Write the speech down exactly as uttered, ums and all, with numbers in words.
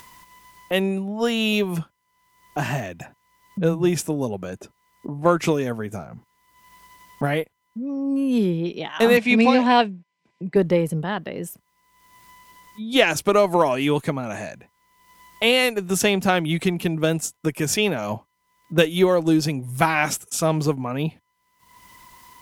and leave ahead, at least a little bit, virtually every time. Right? Yeah. And if you I mean, play... you'll have good days and bad days. Yes, but overall, you will come out ahead. And at the same time, you can convince the casino that you are losing vast sums of money